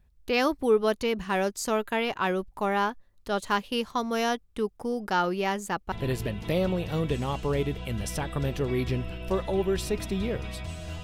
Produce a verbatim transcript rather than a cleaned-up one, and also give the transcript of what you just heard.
তেওঁ পূৰ্বতে ভাৰত চৰকাৰে আৰোপ কৰা তথা সেই সময়ত টোকুগাওয়া জাপানী that has been family owned and operated in the Sacramento region for over sixty years.